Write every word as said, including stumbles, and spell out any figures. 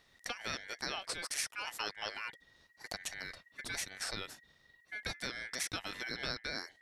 Gavin largely disqualified my lad, he continued, addressing Sullivan, and bid them discover who it may be.